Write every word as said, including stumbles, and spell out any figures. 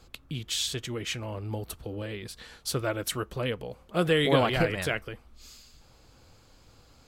each situation on multiple ways so that it's replayable. Oh, there you or go. Like yeah, Hitman. Exactly.